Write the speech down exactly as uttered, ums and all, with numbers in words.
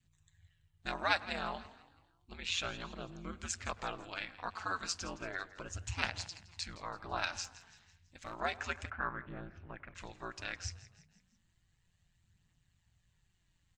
Now right now, let me show you, I'm going to move this cup out of the way. Our curve is still there, but it's attached to our glass. If I right click the curve again, like Control Vertex,